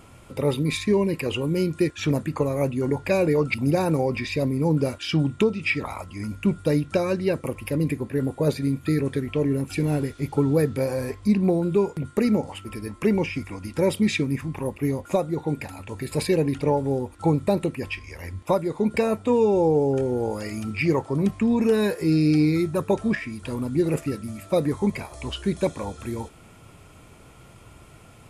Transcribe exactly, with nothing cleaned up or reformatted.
Trasmissione casualmente su una piccola radio locale, oggi Milano, oggi siamo in onda su dodici radio in tutta Italia, praticamente copriamo quasi l'intero territorio nazionale e col web eh, il mondo. Il primo ospite del primo ciclo di trasmissioni fu proprio Fabio Concato, che stasera ritrovo con tanto piacere. Fabio Concato è in giro con un tour e da poco uscita una biografia di Fabio Concato scritta proprio